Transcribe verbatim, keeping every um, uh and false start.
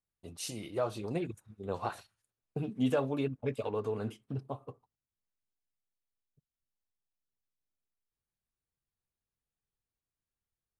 冷气要是有那个声音的话，你在屋里哪个角落都能听到。